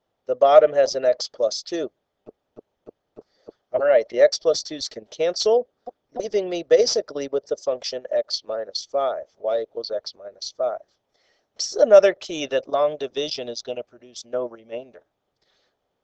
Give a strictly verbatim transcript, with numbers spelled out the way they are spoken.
The bottom has an x plus two. All right, the x plus twos can cancel, leaving me basically with the function x minus five, y equals x minus five. This is another key that long division is going to produce no remainder.